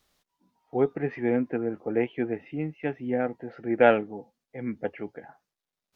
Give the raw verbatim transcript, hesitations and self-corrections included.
Fue presidente del Colegio de Ciencias y Artes Hidalgo, en Pachuca.